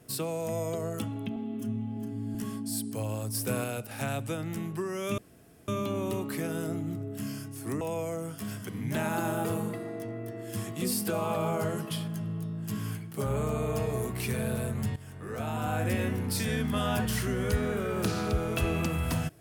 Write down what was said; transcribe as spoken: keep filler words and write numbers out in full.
Sore spots that haven't broken through, but now you start poking right into my truth.